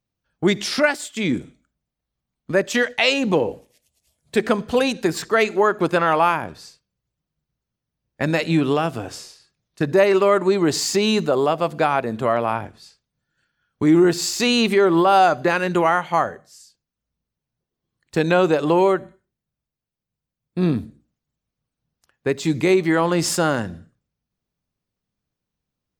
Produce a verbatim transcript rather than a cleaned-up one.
We trust you that you're able to complete this great work within our lives and that you love us. Today, Lord, we receive the love of God into our lives. We receive your love down into our hearts to know that, Lord, mm, that you gave your only Son